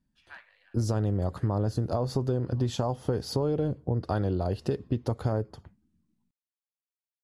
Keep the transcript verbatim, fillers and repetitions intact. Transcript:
Seine Merkmale sind außerdem die scharfe Säure und eine leichte Bitterkeit.